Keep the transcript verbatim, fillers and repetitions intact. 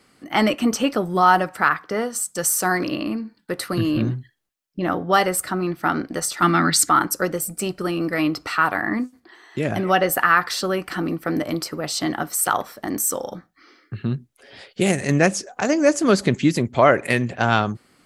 And it can take a lot of practice discerning between, mm-hmm. you know, what is coming from this trauma response or this deeply ingrained pattern yeah. and what is actually coming from the intuition of self and soul. Mm-hmm. Yeah. And that's, I think that's the most confusing part. And, um,